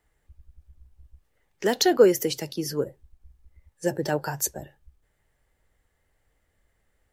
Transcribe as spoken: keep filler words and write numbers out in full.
Dlaczego jesteś taki zły? Zapytał Kacper.